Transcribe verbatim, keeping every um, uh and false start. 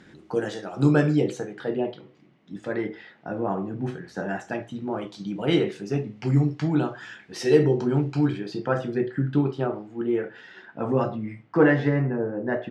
le collagène. Alors nos mamies, elles savaient très bien qu'il fallait avoir une bouffe, elles savaient instinctivement équilibrée, elles faisaient du bouillon de poule, hein, le célèbre bouillon de poule. Je ne sais pas si vous êtes culto, tiens, vous voulez avoir du collagène naturel.